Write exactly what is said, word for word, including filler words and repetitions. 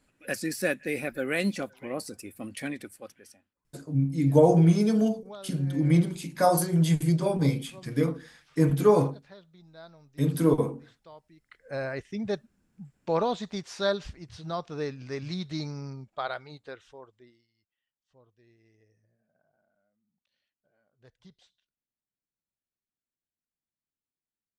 as you said, they have a range of porosity from twenty to forty percent. Igual o mínimo que o mínimo que causa individualmente, entendeu? Entrou, entrou. Uh, I think that porosity itself, it's not the, the leading parameter for the for the uh, that keeps